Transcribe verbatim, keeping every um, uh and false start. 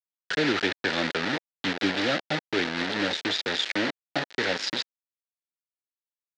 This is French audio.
Après le référendum, il devient employé d'une association antiraciste.